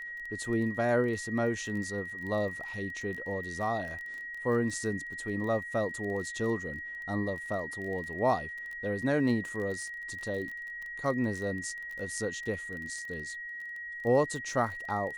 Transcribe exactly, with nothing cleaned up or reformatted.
between various emotions of love, hatred, or desire. For instance, between love felt towards children and love felt towards a wife, there is no need for us to take cognizance of such differences, or to track out